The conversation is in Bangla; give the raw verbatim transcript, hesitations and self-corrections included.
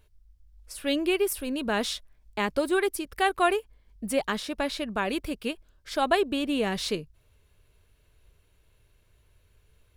শ্রীঙ্গেরি শ্রীনিবাস এত জোরে চিৎকার করে যে আশেপাশের বাড়ি থেকে সবাই বেরিয়ে আসে।